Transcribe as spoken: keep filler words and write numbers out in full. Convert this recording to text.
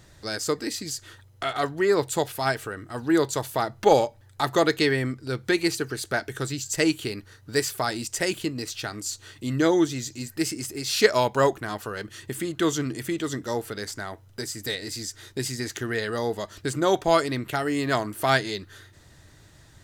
So this is a, a real tough fight for him. A real tough fight. But I've got to give him the biggest of respect because he's taking this fight. He's taking this chance. He knows he's, he's this is it's shit or broke now for him. If he doesn't if he doesn't go for this now, this is it. This is this is his career over. There's no point in him carrying on fighting